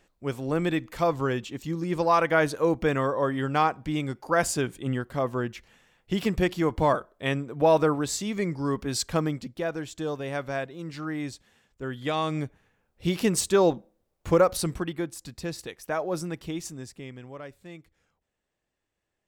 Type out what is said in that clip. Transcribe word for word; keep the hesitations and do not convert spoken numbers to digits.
with limited coverage, if you leave a lot of guys open or, or you're not being aggressive in your coverage, he can pick you apart. And while their receiving group is coming together still, they have had injuries, they're young, he can still put up some pretty good statistics. That wasn't the case in this game. And what I think